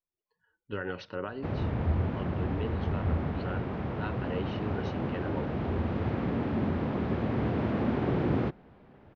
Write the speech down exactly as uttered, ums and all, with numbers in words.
Durant els treballs, el paviment es va recolzar i va aparèixer una cinquena volta.